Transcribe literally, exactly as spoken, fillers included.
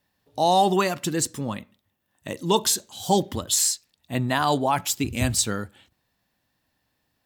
all the way up to this point. It looks hopeless. And now watch the answer.